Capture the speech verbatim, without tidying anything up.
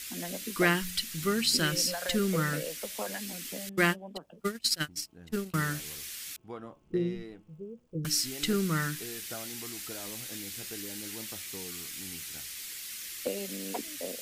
graft versus tumor, graft versus tumor, Bueno, eh, ¿quiénes tumor. Eh, estaban involucrados en esa pelea en el Buen Pastor, ministra?